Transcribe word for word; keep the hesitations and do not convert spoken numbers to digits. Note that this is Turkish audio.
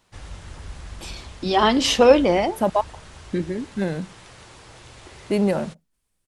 Yani şöyle, Sabah. Hı hı. Hı, dinliyorum.